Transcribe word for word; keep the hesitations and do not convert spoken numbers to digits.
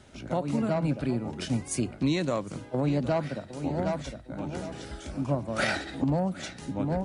Popularni priručnici. Nije dobro. Ovo je dobro. Ovo je dobro. Govora. Moć. Moć.